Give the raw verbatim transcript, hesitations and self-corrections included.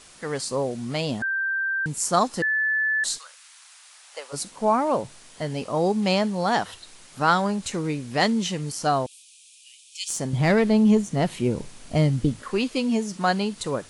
This old man insulted her. There was a quarrel, and the old man left, vowing to revenge himself, disinheriting his nephew, and bequeathing his money to a